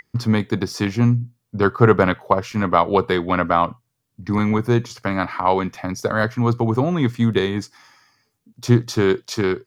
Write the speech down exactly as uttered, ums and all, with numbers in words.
to make the decision. There could have been a question about what they went about doing with it, just depending on how intense that reaction was. But with only a few days to to to